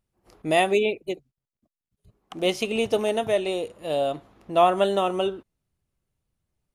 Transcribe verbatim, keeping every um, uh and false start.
मैं भी बेसिकली तुम्हें ना पहले नॉर्मल नॉर्मल